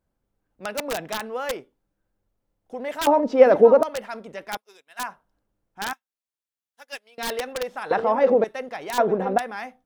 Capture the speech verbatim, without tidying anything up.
มันก็เหมือนกันเว้ยคุณไม่เข้าห้องเชียร์แต่คุณก็ต้องไปทำกิจกรรมอื่นไหมล่ะฮะถ้าเกิดมีงานเลี้ยงบริษัทแล้วเขาให้คุณไปเต้นไก่ย่างคุณทำได้ไหม